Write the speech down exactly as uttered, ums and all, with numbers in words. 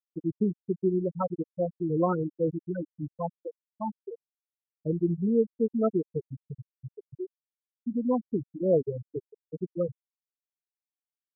But he seeks to do the habit of crossing the line so his mates can faster and faster, and in view of his mother's circumstances, he did not think to wear their system as it was.